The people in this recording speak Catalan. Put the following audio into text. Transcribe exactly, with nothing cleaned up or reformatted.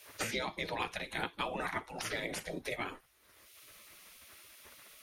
Afició idolàtrica a una repulsió instintiva.